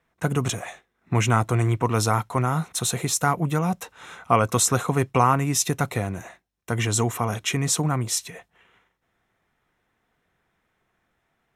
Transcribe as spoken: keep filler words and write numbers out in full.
Tak dobře, možná to není podle zákona, co se chystá udělat, ale to Slechovi plány jistě také ne, takže zoufalé činy jsou na místě.